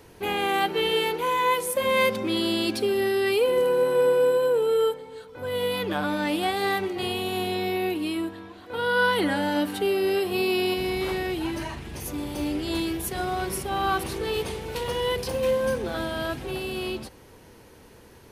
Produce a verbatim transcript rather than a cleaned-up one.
Heaven has sent me to you. When I am near you, I love to hear you singing so softly that you love me.